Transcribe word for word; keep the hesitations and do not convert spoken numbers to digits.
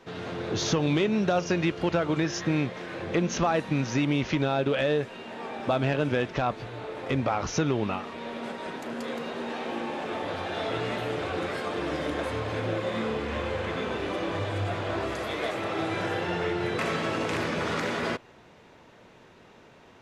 Sung-min, das sind die Protagonisten im zweiten Semifinalduell beim Herrenweltcup in Barcelona.